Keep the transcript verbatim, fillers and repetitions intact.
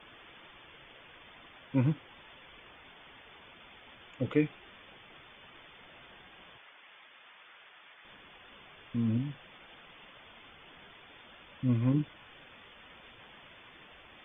Mhm. Okay. Mhm. Mhm.